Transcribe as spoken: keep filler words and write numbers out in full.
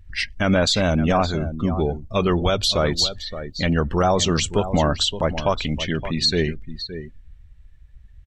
M S N, Yahoo, Google, other websites, and your browser's bookmarks by talking to your P C.